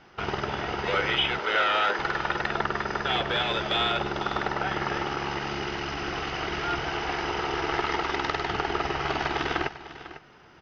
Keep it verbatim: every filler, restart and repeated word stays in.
Well, he should be alright. Southbound advised.